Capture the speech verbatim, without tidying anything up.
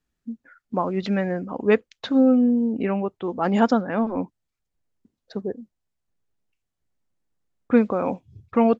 막 요즘에는 막 웹툰 이런 것도 많이 하잖아요. 저, 그러니까요. 그런